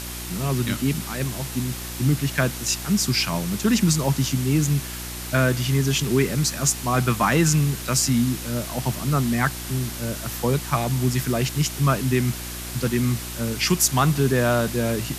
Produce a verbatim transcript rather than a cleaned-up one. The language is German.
Also die ja. geben einem auch die, die Möglichkeit, sich anzuschauen. Natürlich müssen auch die Chinesen, äh, die chinesischen O E Ms erstmal beweisen, dass sie äh, auch auf anderen Märkten äh, Erfolg haben, wo sie vielleicht nicht immer in dem, unter dem äh, Schutzmantel der, der